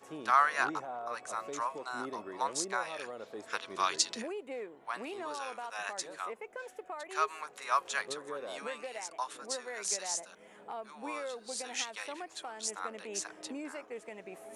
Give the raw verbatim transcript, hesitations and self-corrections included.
Daria Alexandrovna Oblonskaya had invited him when he was over there to come, to come with the object of renewing his offer to her sister, who was, so she gave him to understand, accepting her.